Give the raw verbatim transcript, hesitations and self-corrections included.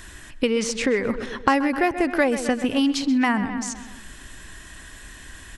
It is true, I regret the grace of the ancient manners.